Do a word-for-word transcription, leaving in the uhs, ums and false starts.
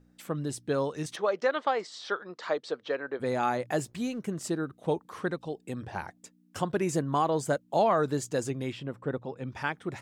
from this bill is to identify certain types of generative A I as being considered, quote, critical impact. Companies and models that are this designation of critical impact would